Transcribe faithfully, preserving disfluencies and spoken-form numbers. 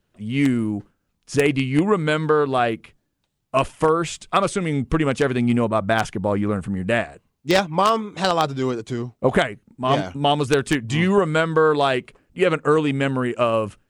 you, Zay, do you remember like a first? I'm assuming pretty much everything you know about basketball you learned from your dad. Yeah, mom had a lot to do with it too. Okay, mom, yeah. mom was there too. Do you remember like? Do you have an early memory of